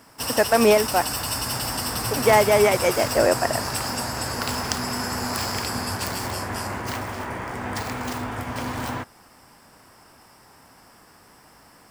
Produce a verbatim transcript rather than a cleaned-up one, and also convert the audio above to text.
Excepto mi elfa. Ya, ya, ya, ya, ya, ya voy a parar.